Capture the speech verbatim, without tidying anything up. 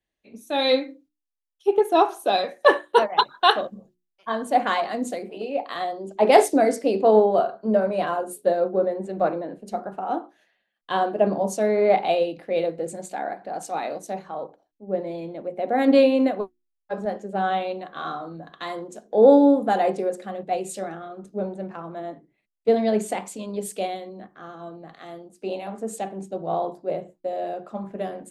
So kick us off, Soph. Okay, cool. Um, so hi, I'm Sophie, and I guess most people know me as the women's embodiment photographer, um, but I'm also a creative business director. So I also help women with their branding, website design, um, and all that I do is kind of based around women's empowerment, feeling really sexy in your skin, um, and being able to step into the world with the confidence